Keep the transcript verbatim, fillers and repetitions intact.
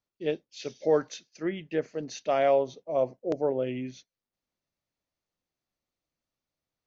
It supports three different styles of overlays.